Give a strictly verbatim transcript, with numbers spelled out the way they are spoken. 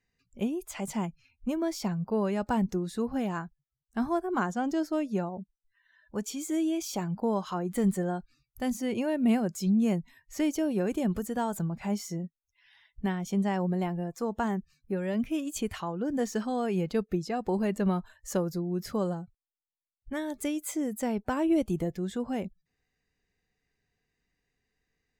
诶，彩彩，你有没有想过要办读书会啊？然后他马上就说有。我其实也想过好一阵子了，但是因为没有经验，所以就有一点不知道怎么开始。那现在我们两个作伴，有人可以一起讨论的时候，也就比较不会这么手足无措了。那这一次在八月底的读书会，